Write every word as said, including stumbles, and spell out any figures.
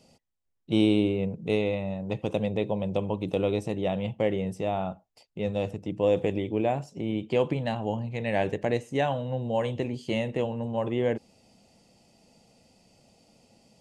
Y eh, después también te comento un poquito lo que sería mi experiencia viendo este tipo de películas. ¿Y qué opinas vos en general? ¿Te parecía un humor inteligente, un humor divertido?